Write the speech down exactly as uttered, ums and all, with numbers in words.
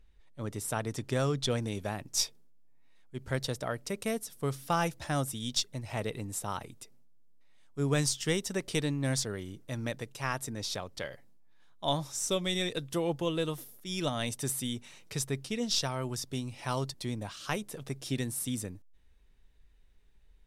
and we decided to go join the event. We purchased our tickets for five pounds each and headed inside. We went straight to the kitten nursery and met the cats in the shelter. Oh, so many adorable little felines to see because the kitten shower was being held during the height of the kitten season.